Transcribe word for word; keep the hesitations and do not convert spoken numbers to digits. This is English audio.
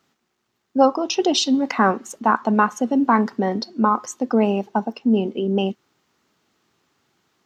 Local tradition recounts that the massive embankment marks the grave of a community matron.